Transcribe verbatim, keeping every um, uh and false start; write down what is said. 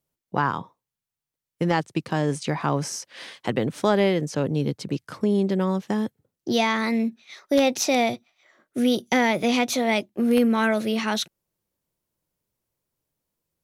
Wow. And that's because your house had been flooded and so it needed to be cleaned and all of that? Yeah, and we had to, re, uh, they had to like remodel the house.